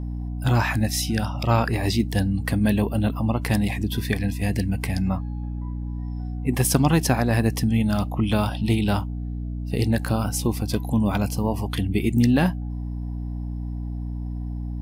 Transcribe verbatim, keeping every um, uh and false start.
راحة نفسية رائعة جدا، كما لو أن الأمر كان يحدث فعلا في هذا المكان ما. إذا استمريت على هذا التمرين كل ليلة فإنك سوف تكون على توافق بإذن الله